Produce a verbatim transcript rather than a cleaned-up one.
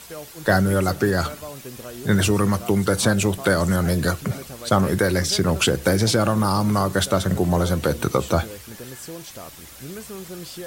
käynyt jo läpi ja ne suurimmat tunteet sen suhteen on jo niin saanut itselle sinuksi, että ei se seuraavana aamuna oikeastaan sen kummallisempi, että tota,